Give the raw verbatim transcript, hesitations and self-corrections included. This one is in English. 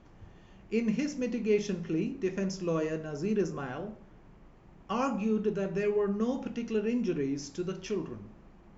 In his mitigation plea, defense lawyer Nazir Ismail argued that there were no particular injuries to the children.